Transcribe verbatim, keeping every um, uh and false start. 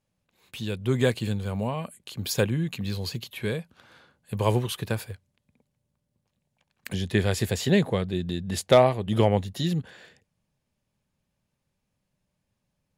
Puis il y a deux gars qui viennent vers moi, qui me saluent, qui me disent « on sait qui tu es, et bravo pour ce que tu as fait ». J'étais assez fasciné, quoi, des, des, des stars, du grand banditisme.